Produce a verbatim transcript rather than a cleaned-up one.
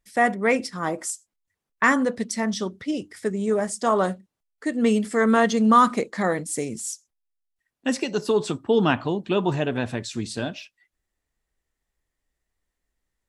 Fed rate hikes and the potential peak for the U S dollar could mean for emerging market currencies. Let's get the thoughts of Paul Mackel, Global Head of F X Research.